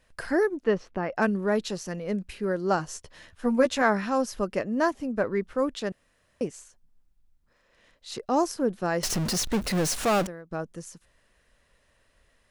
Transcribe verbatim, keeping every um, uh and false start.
Curb this thy unrighteous and impure lust, from which our house will get nothing but reproach and praise. She also advised him to speak to his father about this.